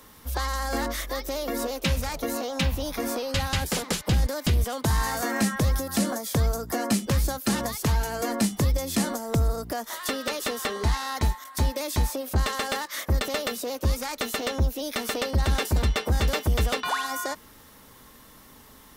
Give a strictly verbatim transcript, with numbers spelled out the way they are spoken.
Fala, eu tenho certeza que sem mim fica sem graça. Quando te zombala, tem que te machuca. No sofá da sala, te deixa maluca. Te deixa sem nada, te deixa sem fala. Eu tenho certeza que sem mim fica sem graça. Quando te zombala.